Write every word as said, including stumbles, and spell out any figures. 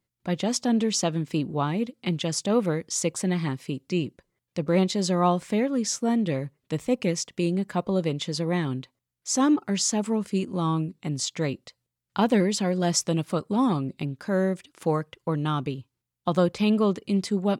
by just under seven feet wide and just over six and a half feet deep. The branches are all fairly slender, the thickest being a couple of inches around. Some are several feet long and straight. Others are less than a foot long and curved, forked, or knobby. Although tangled into what